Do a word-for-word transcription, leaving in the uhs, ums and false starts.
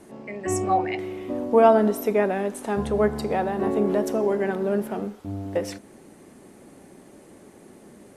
in this moment. We're all in this together. It's time to work together, and I think that's what we're going to learn from this.